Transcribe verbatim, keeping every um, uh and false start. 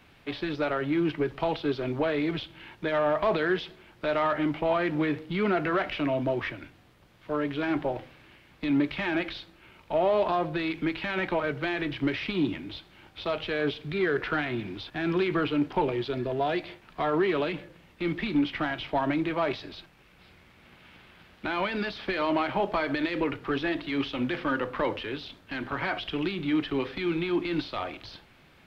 that are used with pulses and waves. There are others that are employed with unidirectional motion. For example, in mechanics, all of the mechanical advantage machines, such as gear trains and levers and pulleys and the like, are really impedance transforming devices. Now, in this film, I hope I've been able to present you some different approaches and perhaps to lead you to a few new insights.